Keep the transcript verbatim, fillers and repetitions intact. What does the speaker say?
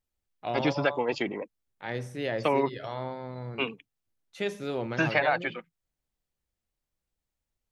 它就是在工业区里面。I see, I see. 哦，嗯，确实我们之前呢就是，